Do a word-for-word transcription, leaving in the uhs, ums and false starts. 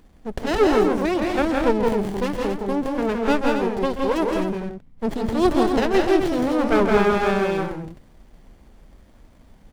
The parent great husband was expecting things from her husband would take with him, and she gave him everything she knew about Ramadan.